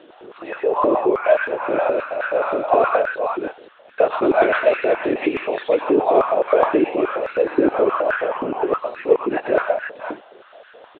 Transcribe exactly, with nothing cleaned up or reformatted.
رضي الله عنها قالت دخل علي النبي صلى الله عليه وسلم وقد ابنتها